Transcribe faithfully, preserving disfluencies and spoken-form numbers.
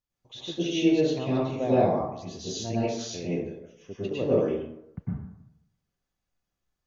Oxfordshire county flower is the snake's head, fritillary.